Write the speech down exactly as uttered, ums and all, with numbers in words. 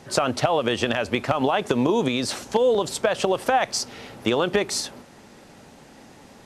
It's on television has become like the movies, full of special effects. The Olympics